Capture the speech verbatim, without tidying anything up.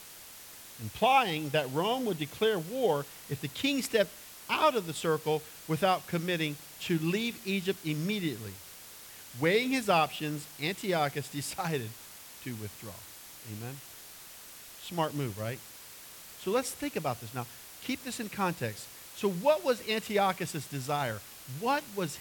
implying that Rome would declare war if the king stepped out of the circle without committing to leave Egypt immediately. Weighing his options, Antiochus decided to withdraw. Amen? Smart move, right? So let's think about this now. Keep this in context. So what was Antiochus' desire? What was